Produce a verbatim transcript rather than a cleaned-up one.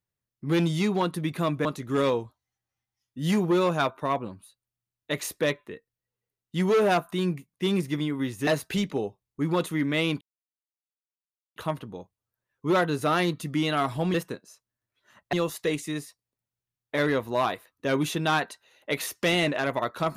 When you want to become better, want to grow, you will have problems. Expect it. You will have thing, things giving you resistance. As people, we want to remain comfortable. We are designed to be in our homeostasis, homeostasis area of life, that we should not expand out of our comfort